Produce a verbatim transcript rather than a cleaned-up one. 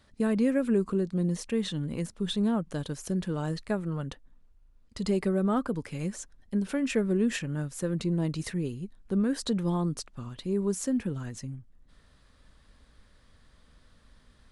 The idea of local administration is pushing out that of centralized government. To take a remarkable case, in the French Revolution of seventeen ninety-three, the most advanced party was centralizing.